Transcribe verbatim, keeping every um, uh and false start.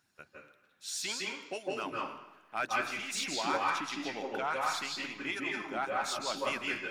Sim ou não? A difícil arte de colocar-se em primeiro lugar na sua vida.